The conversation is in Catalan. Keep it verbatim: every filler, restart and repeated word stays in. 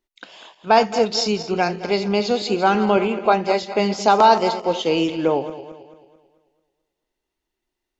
Va exercir durant tres mesos i va morir quan ja es pensava a desposseir-lo.